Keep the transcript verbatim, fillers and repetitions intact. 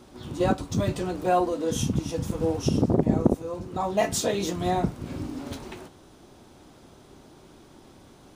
Die had er twee toen ik belde, dus die zit voor ons heel veel. Nou, net zei ze meer.